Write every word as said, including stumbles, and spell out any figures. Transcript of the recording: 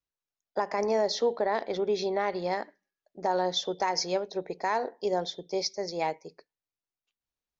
La canya de sucre és originària de la Sud-àsia tropical i del sud-est asiàtic.